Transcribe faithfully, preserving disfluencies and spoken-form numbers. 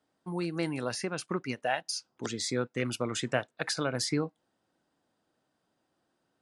El moviment i les seves propietats: posició, temps, velocitat, acceleració.